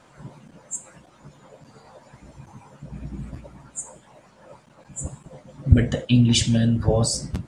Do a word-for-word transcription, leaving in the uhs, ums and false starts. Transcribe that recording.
But the Englishman was